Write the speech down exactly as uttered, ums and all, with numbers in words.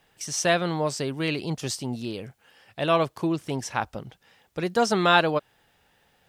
sixty-seven was a really interesting year. A lot of cool things happened. But it doesn't matter what